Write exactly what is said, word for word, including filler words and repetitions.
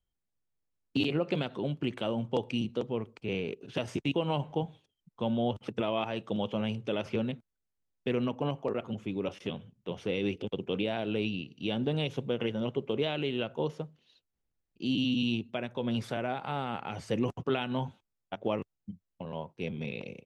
Y es lo que me ha complicado un poquito porque, o sea, sí conozco cómo se trabaja y cómo son las instalaciones, pero no conozco la configuración. Entonces he visto tutoriales y, y ando en eso, pues, revisando los tutoriales y la cosa. Y para comenzar a, a hacer los planos, de acuerdo con lo que me